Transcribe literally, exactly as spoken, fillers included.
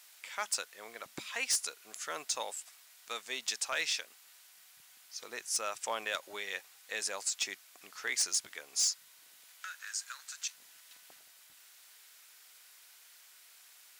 cut it and we're going to paste it in front of the vegetation. So let's uh, find out where as altitude increases begins. As altitude